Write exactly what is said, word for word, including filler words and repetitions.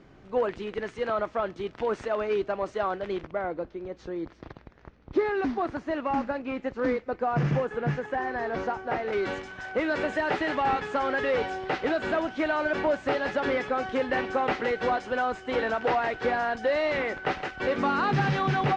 Gold teeth, you know, see now on the front teeth. Pussy away eat, I must say underneath Burger King you treat. Kill the pussy Silverhawk and get it rate, because the pussy not the sign and a shot nine leads. If not to say a Silverhawk sound and do it. If not to say we kill all of the pussy in a Jamaica and kill them complete. Watch me now stealing, a boy can't do it. If I have a you know